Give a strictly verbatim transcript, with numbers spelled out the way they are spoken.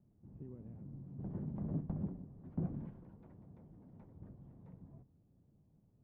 See what happens.